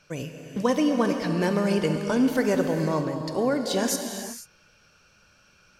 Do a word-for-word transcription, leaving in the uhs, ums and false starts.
Whether you want to commemorate an unforgettable moment or just